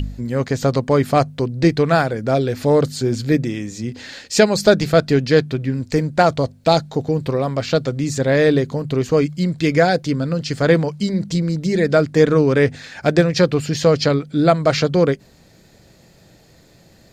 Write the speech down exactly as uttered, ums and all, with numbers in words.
che è stato poi fatto detonare dalle forze svedesi, siamo stati fatti oggetto di un tentato attacco contro l'ambasciata di Israele e contro i suoi impiegati, ma non ci faremo intimidire dal terrore, ha denunciato sui social l'ambasciatore